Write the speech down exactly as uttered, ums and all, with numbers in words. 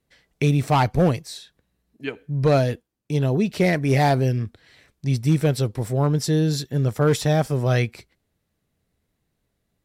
eighty-five points. Yep. But, you know, we can't be having these defensive performances in the first half of like